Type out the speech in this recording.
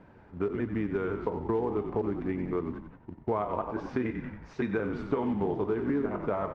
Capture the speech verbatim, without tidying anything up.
that maybe the sort of broader public in England would quite like to see see them stumble. So they really have to have